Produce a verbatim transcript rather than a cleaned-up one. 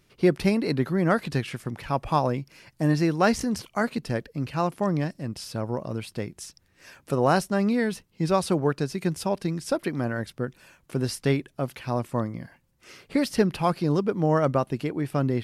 He obtained a degree in architecture from Cal Poly and is a licensed architect in California and several other states. For the last nine years, he's also worked as a consulting subject matter expert for the state of California. Here's Tim talking a little bit more about the Gateway Foundation